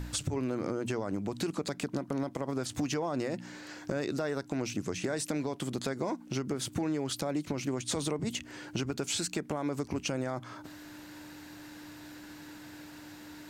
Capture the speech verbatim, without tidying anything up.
wspólnym działaniu, bo tylko takie naprawdę współdziałanie daje taką możliwość. Ja jestem gotów do tego, żeby wspólnie ustalić możliwość, co zrobić, żeby te wszystkie plamy wykluczenia